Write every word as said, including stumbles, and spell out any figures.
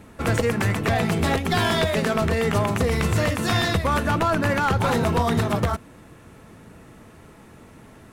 Decirme que, que, que yo lo digo, sí, sí, sí, por llamarme gato, ay, lo voy a matar.